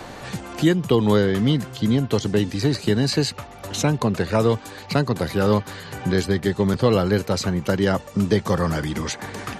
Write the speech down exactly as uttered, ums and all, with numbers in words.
ciento nueve mil quinientos veintiséis jienenses se han contagiado, se han contagiado desde que comenzó la alerta sanitaria de coronavirus.